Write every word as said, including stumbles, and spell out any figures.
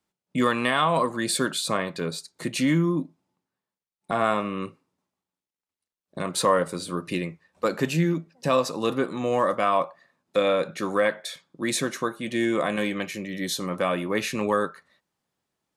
you are now a research scientist. Could you, um, and I'm sorry if this is repeating, but could you tell us a little bit more about the direct research work you do? I know you mentioned you do some evaluation work.